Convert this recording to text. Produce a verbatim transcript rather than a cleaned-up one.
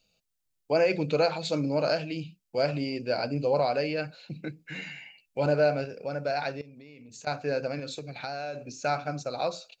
وانا ايه كنت رايح اصلا من ورا اهلي، واهلي ده قاعدين يدوروا عليا. وانا بقى وانا بقى قاعد ايه من الساعه تمانية الصبح لحد الساعه خمسة العصر.